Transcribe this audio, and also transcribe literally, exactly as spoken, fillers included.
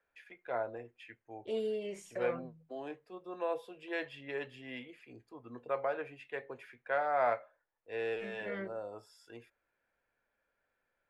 ficar, né? Tipo, que vai Isso. muito do nosso dia a dia de, enfim, tudo. No trabalho a gente quer quantificar, é, Uhum. nas, enfim,